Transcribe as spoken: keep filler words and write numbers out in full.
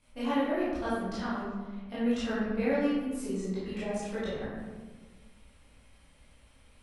They had a very pleasant time and returned barely in season to be dressed for dinner.